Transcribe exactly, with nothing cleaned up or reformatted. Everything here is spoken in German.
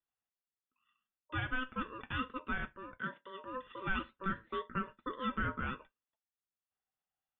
Dabei könnten alte Daten auf diesen vielleicht noch viel konsumierbar sein.